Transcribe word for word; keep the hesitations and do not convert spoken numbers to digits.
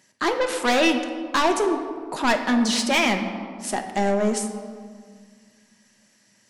I'm afraid I don't quite understand, said Alice.